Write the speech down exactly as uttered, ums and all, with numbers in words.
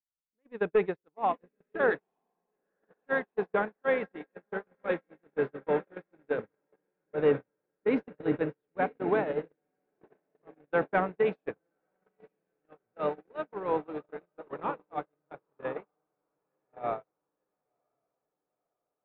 maybe the biggest of all is the church. The church has gone crazy in certain places of visible Christendom, where they've basically been swept away from their foundation. The liberal Lutherans that we're not talking about today, uh,